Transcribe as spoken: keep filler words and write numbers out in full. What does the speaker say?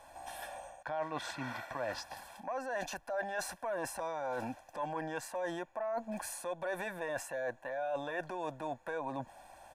Carlos seemed depressed. Mas a gente está nisso para isso, estamos nisso aí para sobrevivência. É a lei do, do, do